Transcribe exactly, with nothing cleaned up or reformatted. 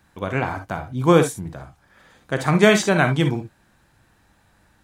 결과를 낳았다. 이거였습니다. 그러니까 장재현 씨가 남긴 문